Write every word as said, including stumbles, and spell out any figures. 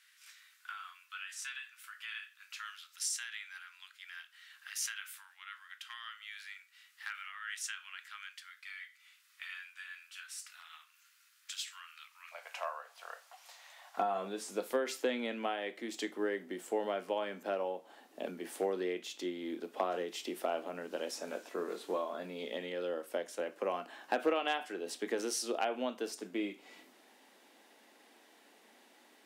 Um, but I set it and forget it in terms of the setting that I'm looking at. I set it for whatever guitar I'm using, have it already set when I come into a gig, and then just um, just run the run my guitar right through it. Um, this is the first thing in my acoustic rig before my volume pedal and before the H D, the Pod H D five hundred that I send it through as well. Any any other effects that I put on, I put on after this because this is I want this to be